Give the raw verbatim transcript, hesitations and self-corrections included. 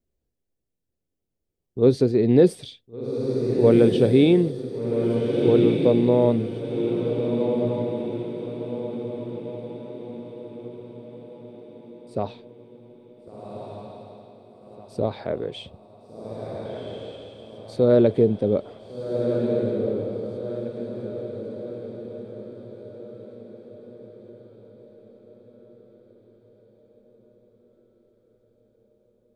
بص يا سيدي، النسر ولا الشاهين ولا الطنان؟ صح. صح يا باشا. سؤالك انت بقى.